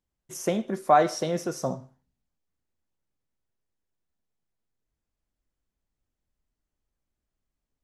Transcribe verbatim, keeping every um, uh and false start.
sempre faz, sem exceção.